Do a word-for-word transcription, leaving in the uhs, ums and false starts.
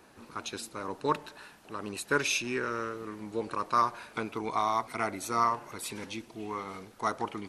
acest aeroport la minister și vom trata pentru a realiza sinergii cu, cu aeroportul din